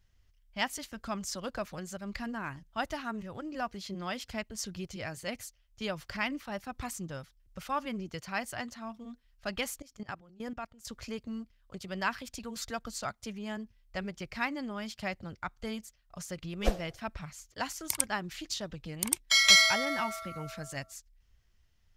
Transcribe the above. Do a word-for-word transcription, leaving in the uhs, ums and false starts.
Herzlich willkommen zurück auf unserem Kanal. Heute haben wir unglaubliche Neuigkeiten zu G T A sechs, die ihr auf keinen Fall verpassen dürft. Bevor wir in die Details eintauchen, vergesst nicht, den Abonnieren-Button zu klicken und die Benachrichtigungsglocke zu aktivieren, damit ihr keine Neuigkeiten und Updates aus der Gaming-Welt verpasst. Lasst uns mit einem Feature beginnen, das alle in Aufregung versetzt.